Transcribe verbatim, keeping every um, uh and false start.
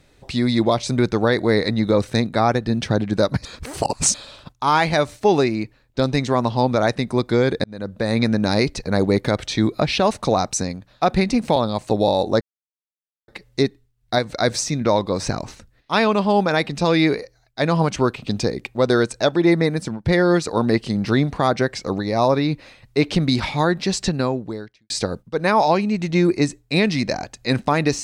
You, you watch them do it the right way, and you go, thank God I didn't try to do that. False. I have fully done things around the home that I think look good, and then a bang in the night, and I wake up to a shelf collapsing, a painting falling off the wall. Like it, I've I've seen it all go south. I own a home, and I can tell you, I know how much work it can take. Whether it's everyday maintenance and repairs or making dream projects a reality, it can be hard just to know where to start. But now all you need to do is Angie that and find a